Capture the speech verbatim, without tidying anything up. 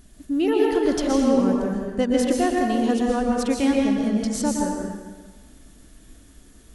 Merely come to tell you, Arthur, that Mister Bethany has brought Mister Danton in to supper.